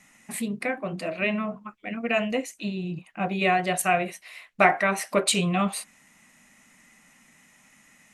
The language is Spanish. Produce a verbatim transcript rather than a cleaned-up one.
finca con terrenos más o menos grandes y había, ya sabes, vacas, cochinos.